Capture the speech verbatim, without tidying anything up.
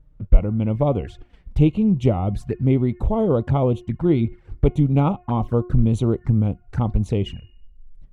the betterment of others, taking jobs that may require a college degree but do not offer commensurate com- compensation.